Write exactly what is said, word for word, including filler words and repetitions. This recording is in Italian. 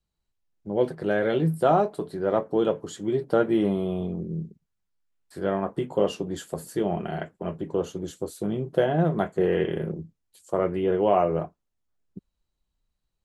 Una volta che l'hai realizzato, ti darà poi la possibilità di, ti darà una piccola soddisfazione, ecco, una piccola soddisfazione interna che ti farà dire, guarda,